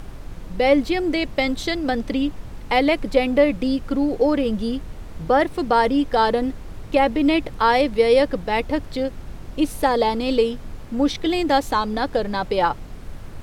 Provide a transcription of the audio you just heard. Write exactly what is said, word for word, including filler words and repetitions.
Belgium दे pension मंत्री Alexander D crew होरें गी बर्फबारी कारण कैबिनेट आय व्ययक बैठक च हिस्सा लैने लेई मुश्कलें दा सामना करना पेआ।